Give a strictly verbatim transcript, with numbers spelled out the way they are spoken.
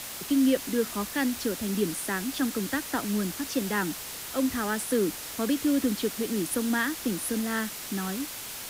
kinh nghiệm đưa khó khăn trở thành điểm sáng trong công tác tạo nguồn phát triển Đảng. Ông Thảo A Sử, Phó Bí thư Thường trực Huyện ủy Sông Mã, tỉnh Sơn La nói: